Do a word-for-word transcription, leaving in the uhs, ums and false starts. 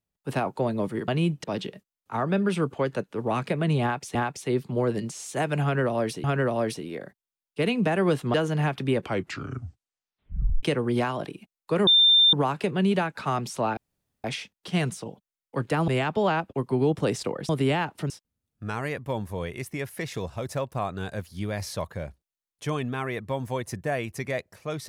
without going over your money budget. Our members report that the Rocket Money apps app save more than seven hundred dollars a year. Getting better with money doesn't have to be a pipe dream. Get a reality. Go to rocketmoney.com slash cancel or download the Apple app or Google Play stores. The app from Marriott Bonvoy is the official hotel partner of U S Soccer. Join Marriott Bonvoy today to get closer